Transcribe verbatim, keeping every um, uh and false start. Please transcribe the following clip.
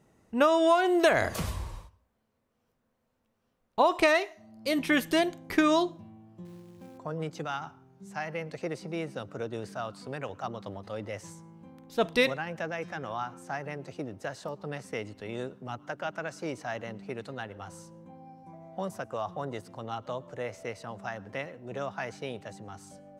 No wonder. Okay, interesting, cool. こんにちは。サイレントヒルシリーズのプロデューサーを務める岡本元井です。ご覧いただいたのはサイレントヒルザ・ショートメッセージという全く新しいサイレントヒルとなります。本作は本日この後プレイステーションファイブで無料配信いたします。